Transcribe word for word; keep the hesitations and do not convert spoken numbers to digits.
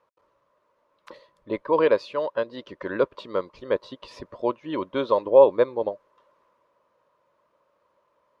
Les corrélations indiquent que l'optimum climatique s'est produit aux deux endroits au même moment.